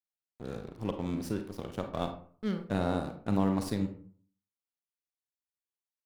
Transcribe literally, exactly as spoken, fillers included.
eh, hålla på med musik och så, och köpa mm. eh, enorma synt